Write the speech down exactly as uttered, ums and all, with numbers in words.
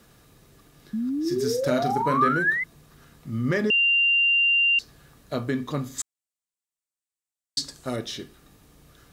Since the start of the pandemic, many have been confronted with hardship.